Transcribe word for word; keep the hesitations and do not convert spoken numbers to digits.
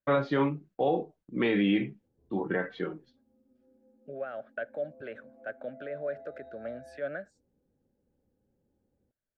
relación o medir tus reacciones. Wow, está complejo, está complejo esto que tú mencionas.